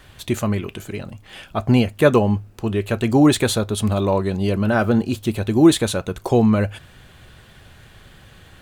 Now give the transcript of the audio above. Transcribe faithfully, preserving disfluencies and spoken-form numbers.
till familjeåterförening. Att neka dem på det kategoriska sättet som den här lagen ger, men även icke-kategoriska sättet, kommer